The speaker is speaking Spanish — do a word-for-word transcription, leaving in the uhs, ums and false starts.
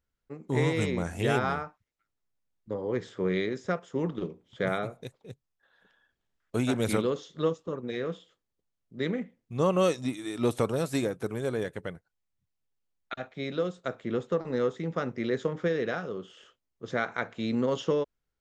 Uh, me Eh, imagino. ya, no, eso es absurdo. O sea, Oye, me aquí sor- los, los torneos, dime, no, no, di- di- los torneos, diga, termínale ya, qué pena. aquí los, aquí los torneos infantiles son federados. O sea, aquí no son